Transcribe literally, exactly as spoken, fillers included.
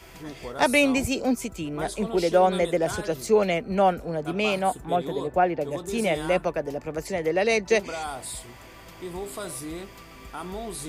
A Brindisi un sit-in in cui le donne dell'associazione Non Una di Meno, molte delle quali ragazzine all'epoca dell'approvazione della legge,